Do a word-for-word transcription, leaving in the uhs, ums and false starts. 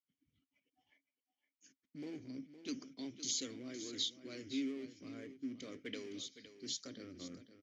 Mohawk took off the survivors while Hero fired two torpedoes to scuttle her.